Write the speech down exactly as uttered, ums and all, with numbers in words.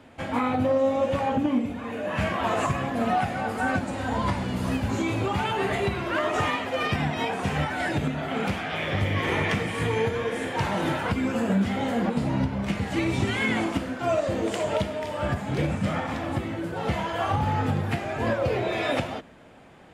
Halo Barbie.